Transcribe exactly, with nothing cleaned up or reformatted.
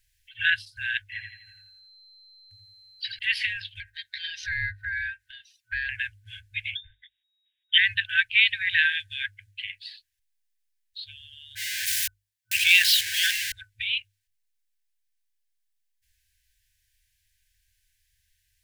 That's that. So this is what we do for this random video. And again we'll have uh, two cases. So case one would be